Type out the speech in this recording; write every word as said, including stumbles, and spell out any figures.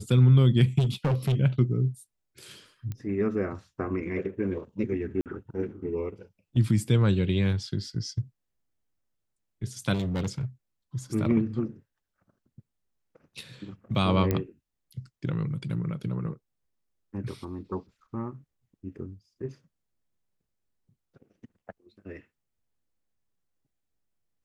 está el mundo que quiere opinar, ¿sabes? Sí, o sea, también hay que tener, digo yo, que tener rigor. Y fuiste mayoría, sí, sí, sí. Esto está a la inversa. Esto está roto. Ujú. Va, A va, va. ver, Tírame una, tírame una, tírame una. me toca, me toca. Entonces, vamos a ver.